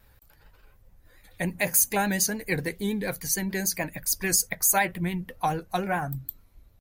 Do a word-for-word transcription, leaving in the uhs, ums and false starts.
An exclamation at the end of the sentence can express excitement or alarm.